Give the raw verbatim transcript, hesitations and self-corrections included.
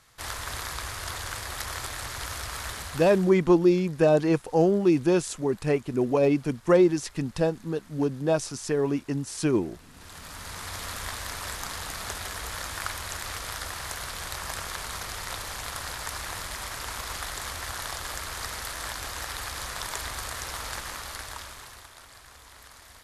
Then we believe that if only this were taken away, the greatest contentment would necessarily ensue.